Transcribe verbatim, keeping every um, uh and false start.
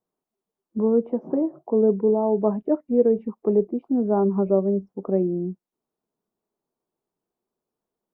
Були часи, коли була у багатьох віруючих політична заангажованість в Україні.